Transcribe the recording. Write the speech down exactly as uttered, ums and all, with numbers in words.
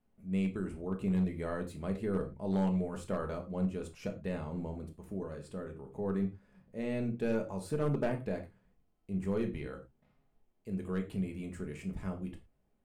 neighbors working in their yards. You might hear a lawnmower start up. One just shut down moments before I started recording. And uh, I'll sit on the back deck, enjoy a beer in the great Canadian tradition of how we